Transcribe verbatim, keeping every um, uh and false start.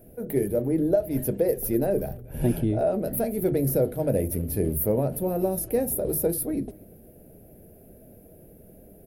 Good, and we love you to bits, you know that. Thank you. Um, thank you for being so accommodating too for to our last guest. That was so sweet.